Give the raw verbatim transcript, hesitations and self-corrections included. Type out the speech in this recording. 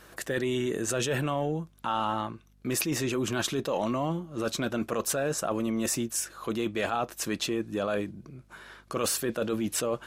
který zažehnou a myslí si, že už našli to ono, začne ten proces a oni měsíc chodí běhat, cvičit, dělají crossfit a doví co